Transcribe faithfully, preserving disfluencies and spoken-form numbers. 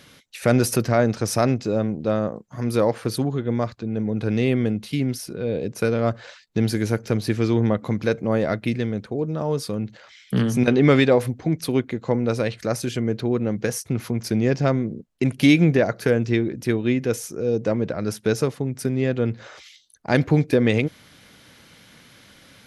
Ich fand es total interessant. Ähm, da haben sie auch Versuche gemacht in einem Unternehmen, in Teams äh, et cetera, indem sie gesagt haben, sie versuchen mal komplett neue agile Methoden aus und mhm. sind dann immer wieder auf den Punkt zurückgekommen, dass eigentlich klassische Methoden am besten funktioniert haben, entgegen der aktuellen The- Theorie, dass äh, damit alles besser funktioniert. Und ein Punkt, der mir hängt,